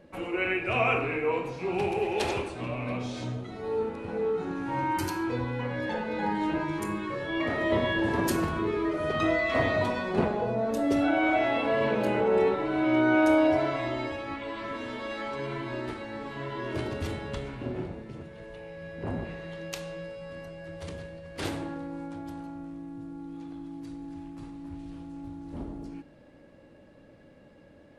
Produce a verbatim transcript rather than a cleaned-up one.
której dary odrzucasz.